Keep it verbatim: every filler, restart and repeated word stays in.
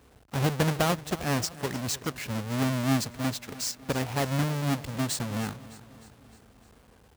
I had been about to ask for a description of the young music mistress, but I had no need to do so now.